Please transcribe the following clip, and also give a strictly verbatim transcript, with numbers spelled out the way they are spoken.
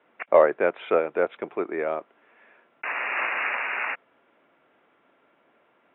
All right, that's uh, that's completely out.